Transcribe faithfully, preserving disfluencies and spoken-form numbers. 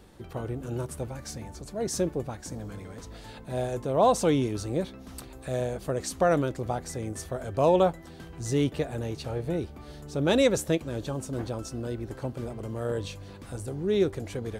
protein, and that's the vaccine. So it's a very simple vaccine in many ways. Uh, they're also using it uh, for experimental vaccines for Ebola, Zika and H I V. So many of us think now Johnson and Johnson may be the company that would emerge as the real contributor